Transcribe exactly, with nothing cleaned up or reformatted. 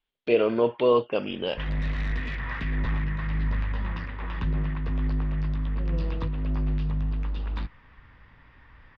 pero no puedo caminar.